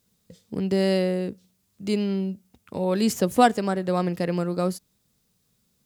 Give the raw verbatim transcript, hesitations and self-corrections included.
unde din o listă foarte mare de oameni care mă rugau